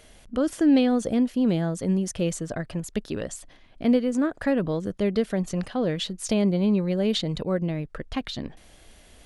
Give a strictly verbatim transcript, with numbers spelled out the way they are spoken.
Both the males and females in these cases are conspicuous, and it is not credible that their difference in color should stand in any relation to ordinary protection.